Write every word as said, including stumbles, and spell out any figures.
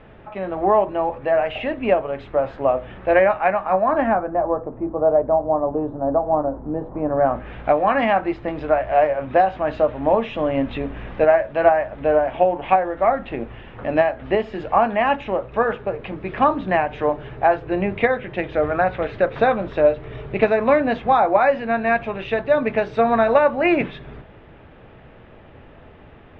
in the world know that I should be able to express love, that I don't, I don't I want to have a network of people that I don't want to lose and I don't want to miss being around. I want to have these things that I, I invest myself emotionally into, that I that I that I hold high regard to, and that this is unnatural at first, but it can, becomes natural as the new character takes over. And that's what step seven says, because I learned this. Why? Why is it unnatural to shut down? Because someone I love leaves.